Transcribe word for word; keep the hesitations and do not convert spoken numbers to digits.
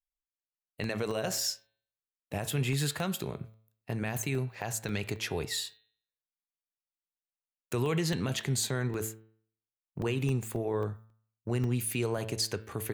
And nevertheless, that's when Jesus comes to him, and Matthew has to make a choice. The Lord isn't much concerned with waiting for when we feel like it's the perfect